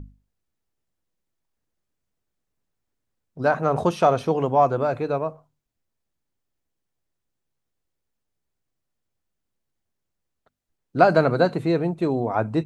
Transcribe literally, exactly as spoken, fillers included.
لا احنا هنخش على شغل بعض بقى كده بقى. لا ده انا بدأت فيه يا بنتي وعديت